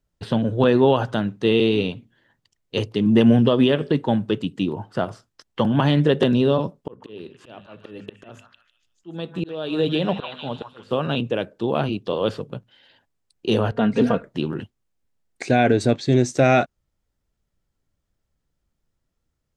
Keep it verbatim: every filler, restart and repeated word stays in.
Es un juego bastante este, de mundo abierto y competitivo. O sea, son más entretenidos porque, o sea, aparte de que estás tú metido ahí de lleno, juegas con otras personas, interactúas y todo eso, pues. Y es bastante Cla- factible. Claro, esa opción está